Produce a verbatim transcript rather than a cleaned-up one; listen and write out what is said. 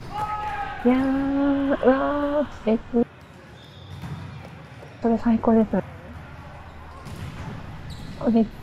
いやー、うわー、えっと、これ最高ですね。これ